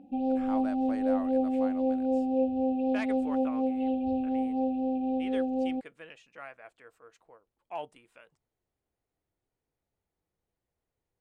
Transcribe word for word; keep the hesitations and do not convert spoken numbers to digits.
how that played out in the final minutes. Back and forth all game. I mean, neither team could finish a drive after first quarter. All defense.